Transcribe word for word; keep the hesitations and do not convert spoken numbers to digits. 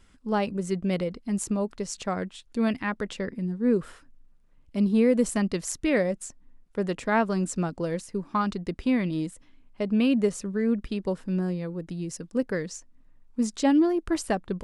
Light was admitted and smoke discharged through an aperture in the roof. And here the scent of spirits, for the traveling smugglers who haunted the Pyrenees had made this rude people familiar with the use of liquors, was generally perceptible